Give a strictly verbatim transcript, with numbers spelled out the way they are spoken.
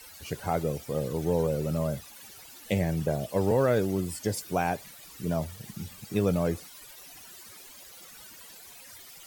Chicago for Aurora, Illinois. And uh, Aurora, it was just flat, you know, Illinois.